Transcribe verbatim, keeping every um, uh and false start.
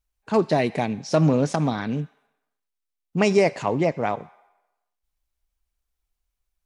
เข้าใจกันเสมอสมานไม่แยกเขาแยกเรา